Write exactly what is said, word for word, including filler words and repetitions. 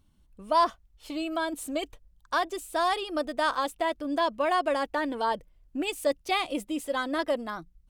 वाह्, श्रीमान स्मिथ, अज्ज सारी मददा आस्तै तुं'दा बड़ा बड़ा धन्नवाद। में सच्चैं इसदी सराह्ना करनां!